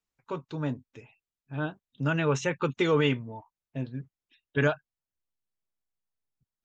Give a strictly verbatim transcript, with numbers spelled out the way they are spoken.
con tu mente, ¿ah? No negociar contigo mismo. El- Pero